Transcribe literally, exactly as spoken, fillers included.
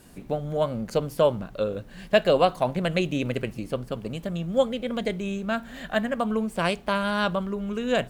ม่วงๆส้มๆอ่ะเออถ้าเกิดว่าของที่มันไม่ดีมันจะเป็นสีส้มๆแต่นี่ถ้ามีม่วงนิดๆมันจะดีมากอันนั้นบำรุงสายตาบำรุงเลือด